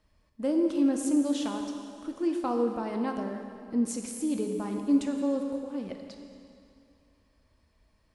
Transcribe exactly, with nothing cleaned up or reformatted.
Then came a single shot, quickly followed by another, and succeeded by an interval of quiet.